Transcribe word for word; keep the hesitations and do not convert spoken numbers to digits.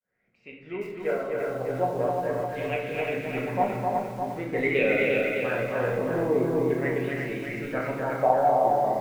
C'est de l'eau qui a directement depuis l'écran. Vous savez qu'elle est, euh, voilà, euh, l'eau, c'est magnifique, c'est totalement transparent.